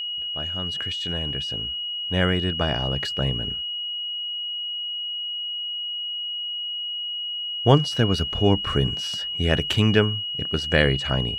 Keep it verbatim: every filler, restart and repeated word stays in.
by Hans Christian Andersen, narrated by Alex Lehman. Once there was a poor prince. He had a kingdom. It was very tiny.